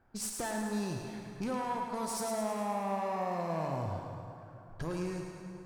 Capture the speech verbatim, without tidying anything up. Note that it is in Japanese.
下にようこそという